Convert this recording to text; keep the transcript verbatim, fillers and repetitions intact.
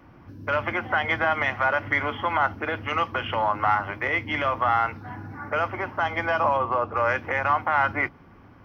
ترافیک سنگی در محور فیروزکوه مسیر جنوب به شمال محدوده گیلاوند. ترافیک سنگین در آزادراه تهران پردیس.